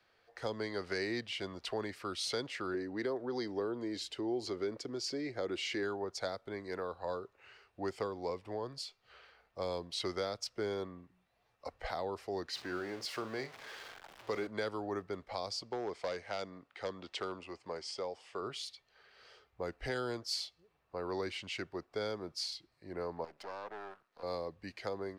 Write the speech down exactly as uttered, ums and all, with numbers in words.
coming of age in the twenty-first century, we don't really learn these tools of intimacy, how to share what's happening in our heart with our loved ones. Um, so that's been a powerful experience for me, but it never would have been possible if I hadn't come to terms with myself first. My parents, my relationship with them, it's, you know, my daughter uh, becoming